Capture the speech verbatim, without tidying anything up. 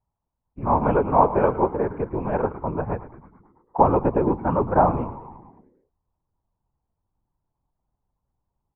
No me lo no te lo puedo creer que tú me respondas esto. Con lo que te gustan los brownies.